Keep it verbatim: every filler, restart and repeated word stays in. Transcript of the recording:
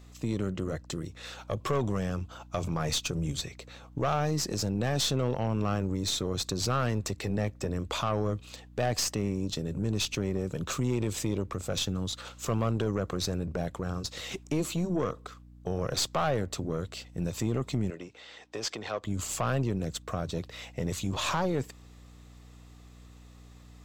Theater Directory, a program of Maestra Music. RISE is a national online resource designed to connect and empower backstage and administrative and creative theater professionals from underrepresented backgrounds. If you work or aspire to work in the theater community, this can help you find your next project. And if you hire